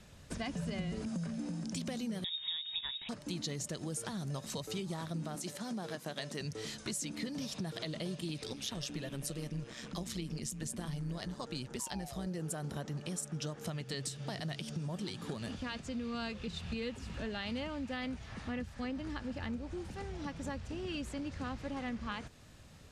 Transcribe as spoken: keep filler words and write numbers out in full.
Wechsel. Die Berliner Top-D Js der U S A. Noch vor vier Jahren war sie Pharma-Referentin, bis sie kündigt, nach L A geht, um Schauspielerin zu werden. Auflegen ist bis dahin nur ein Hobby, bis eine Freundin Sandra den ersten Job vermittelt, bei einer echten Model-Ikone. Ich hatte nur gespielt alleine und dann meine Freundin hat mich angerufen und hat gesagt, hey, Cindy Crawford hat ein Part.